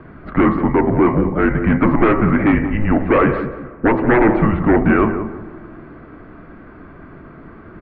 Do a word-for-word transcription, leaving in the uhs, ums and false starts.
This goes to another level, and again, doesn't matter if there's a head in your face. Once one or two's gone down,